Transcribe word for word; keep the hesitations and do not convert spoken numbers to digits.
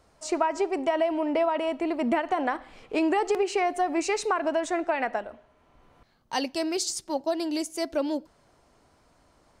शिवाजी विद्यालय मुंडेवाडी येथील विद्यार्थ्यांना इंग्रजी विषयाचं विशेष मार्गदर्शन करण्यात आलं। अल्केमिस्ट स्पोकन इंग्लिशचे प्रमुख